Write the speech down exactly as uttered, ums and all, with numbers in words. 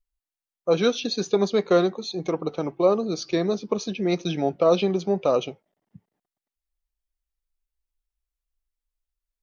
Ajuste sistemas mecânicos, interpretando planos, esquemas e procedimentos de montagem e desmontagem.